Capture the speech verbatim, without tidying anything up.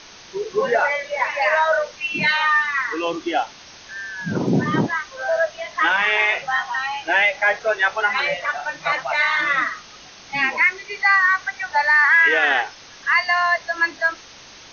Rupiah. Sepuluh rupiah. Naik, naik kaconnya apa namanya? Kampung kaca. Ya, kami juga apa juga lah. Iya. Halo teman-teman.